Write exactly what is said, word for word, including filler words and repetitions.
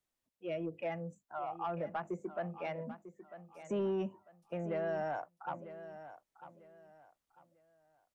Yeah, you can. Uh, yeah, you all can, the participants uh, can, participant can see in the, um, the, um, the